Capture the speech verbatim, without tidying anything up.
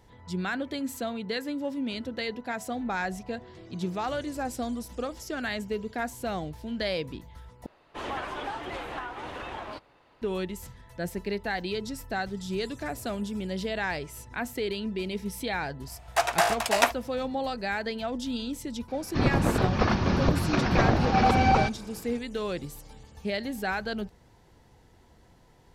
de manutenção e desenvolvimento da educação básica e de valorização dos profissionais da educação, Fundeb, da Secretaria de Estado de Educação de Minas Gerais, a serem beneficiados. A proposta foi homologada em audiência de conciliação com o Sindicato Representante dos Servidores, realizada no